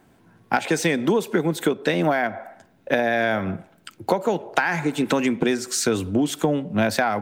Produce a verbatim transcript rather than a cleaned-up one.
Acho que assim, duas perguntas que eu tenho é, é qual que é o target, então, de empresas que vocês buscam, né? Assim, ah,